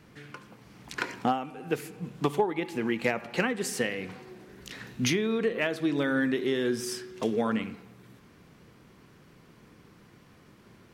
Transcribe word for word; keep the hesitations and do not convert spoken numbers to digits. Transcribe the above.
Um, the, before we get to the recap, can I just say, Jude, as we learned, is a warning.